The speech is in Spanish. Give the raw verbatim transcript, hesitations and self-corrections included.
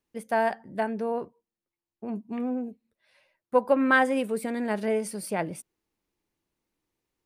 Le está dando un un poco más de difusión en las redes sociales.